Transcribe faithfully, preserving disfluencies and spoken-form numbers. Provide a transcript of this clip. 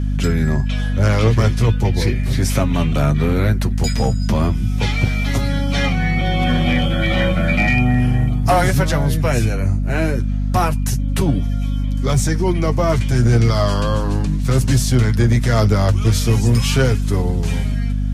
Giorino. Eh, vabbè, è troppo pop. Sì, ci sta mandando, veramente un po' pop. Allora, che facciamo, Spider? Eh, part due. La seconda parte della trasmissione dedicata a questo concerto